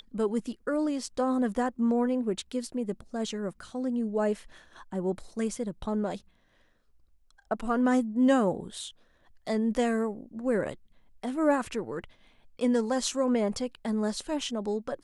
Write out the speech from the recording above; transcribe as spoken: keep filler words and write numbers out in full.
But with the earliest dawn of that morning which gives me the pleasure of calling you wife, I will place it upon my... upon my nose, and there wear it, ever afterward, in the less romantic and less fashionable, but